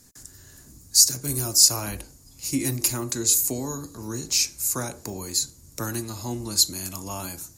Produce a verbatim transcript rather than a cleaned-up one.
Stepping outside, he encounters four rich frat boys burning a homeless man alive.